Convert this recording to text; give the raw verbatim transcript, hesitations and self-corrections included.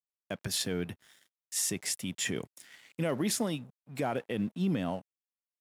episode sixty-two. You know, I recently got an email